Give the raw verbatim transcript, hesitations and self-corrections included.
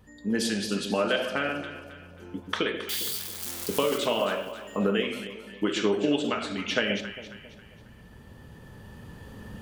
In this instance, my left hand will clip the bow tie underneath, which will automatically change